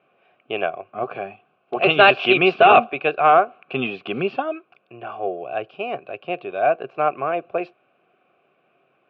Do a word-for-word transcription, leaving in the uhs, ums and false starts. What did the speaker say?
You know. Okay. Well, can it's you not just cheap give me stuff some? Because, huh? Can you just give me some? No, I can't. I can't do that. It's not my place.